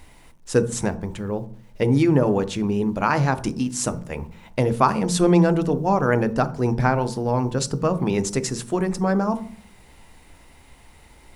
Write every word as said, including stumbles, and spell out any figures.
said the snapping turtle. "And you know what you mean, but I have to eat something. And if I am swimming under the water and a duckling paddles along just above me and sticks his foot into my mouth,